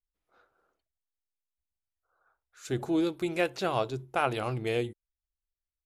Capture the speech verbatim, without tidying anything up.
水库不应该正好就大梁里面